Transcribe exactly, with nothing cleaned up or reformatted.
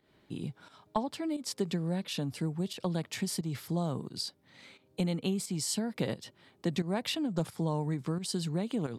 alternates the direction through which electricity flows. In an A C circuit, the direction of the flow reverses regularly